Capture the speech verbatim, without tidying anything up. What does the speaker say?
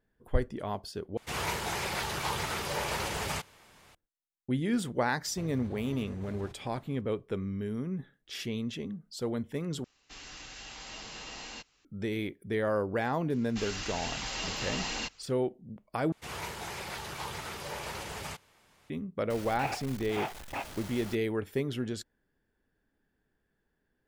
Quite the opposite. We use waxing and waning when we're talking about the moon changing. So when things, they, they are around and then they're gone, okay? So I, but a waxing day would be a day where things were just